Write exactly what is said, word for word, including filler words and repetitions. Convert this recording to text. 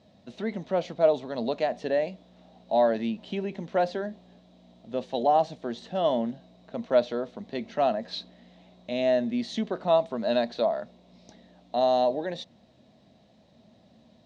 The three compressor pedals we're going to look at today are the Keeley compressor, the Philosopher's Tone compressor from Pigtronics, and the Super Comp from M X R. Uh, we're going to